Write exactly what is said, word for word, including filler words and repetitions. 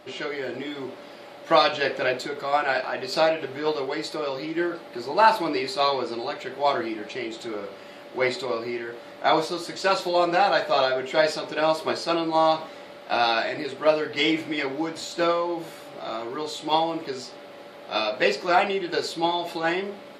I'll show you a new project that I took on. I, I decided to build a waste oil heater, because the last one that you saw was an electric water heater changed to a waste oil heater. I was so successful on that, I thought I would try something else. My son-in-law uh, and his brother gave me a wood stove, a real small one, because uh, basically I needed a small flame